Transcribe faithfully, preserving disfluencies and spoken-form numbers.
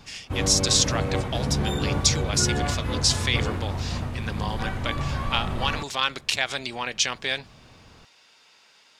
It's destructive ultimately to us, even if it looks favorable in the moment. But I uh, want to move on, but Kevin, you want to jump in?